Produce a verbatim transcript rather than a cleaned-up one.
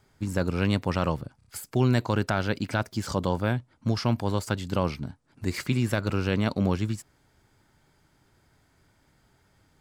zagrożenie pożarowe. Wspólne korytarze i klatki schodowe muszą pozostać drożne, by w chwili zagrożenia umożliwić